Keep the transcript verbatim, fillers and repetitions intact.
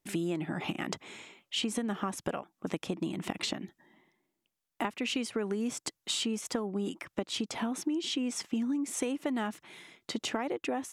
V in her hand. She's in the hospital with a kidney infection. After she's released, she's still weak, but she tells me she's feeling safe enough to try to dress